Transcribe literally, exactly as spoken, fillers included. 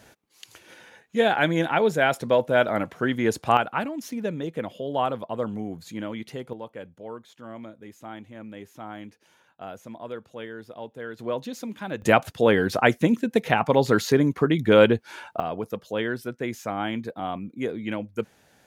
Yeah, I mean, I was asked about that on a previous pod. I don't see them making a whole lot of other moves. You know, you take a look at Borgstrom. They signed him. They signed uh, some other players out there as well. Just some kind of depth players. I think that the Capitals are sitting pretty good uh, with the players that they signed. Um, you, you know, the